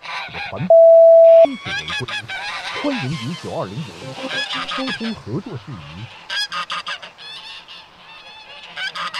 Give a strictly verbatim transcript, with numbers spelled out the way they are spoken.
团一起为贵，欢迎于九二零五收听合作事宜。